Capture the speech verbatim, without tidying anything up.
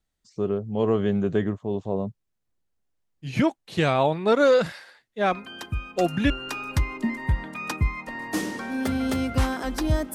Morrowind'de Daggerfall'u falan. Yok ya onları ya Obliv